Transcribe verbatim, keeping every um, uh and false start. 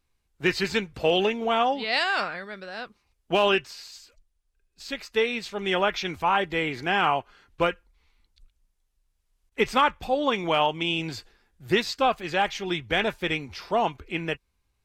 This isn't polling well? Yeah, I remember that. Well, it's six days from the election, five days now, but it's not polling well means this stuff is actually benefiting Trump in that